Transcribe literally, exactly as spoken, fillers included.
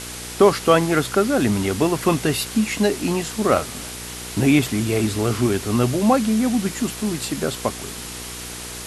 То, что они рассказали мне, было фантастично и несуразно, но если я изложу это на бумаге, я буду чувствовать себя спокойно.